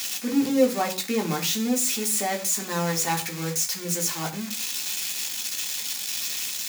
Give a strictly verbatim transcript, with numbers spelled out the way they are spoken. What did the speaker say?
"Wouldn't you have liked to be a Marchioness?" he said some hours afterwards to Missus Houghton.